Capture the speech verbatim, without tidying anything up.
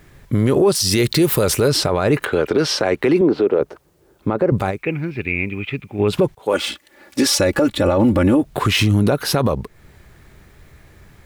مےٚ اوس زیٹھِ فصلس سوارِ خٲطرٕ سایکلنگ ضرورت مگر بایکن ہٕنز رینج وچھِتھ گوس بہٕ خۄش ز سایکل چلاون بنیوو خوشی ہُند اکھ سبب۔